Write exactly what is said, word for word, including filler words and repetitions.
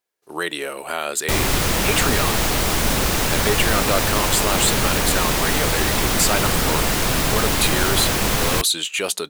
Radio has a Patreon at patreon.com slash cinematic sound radio. There you can sign up for one of the tiers. The lowest is just a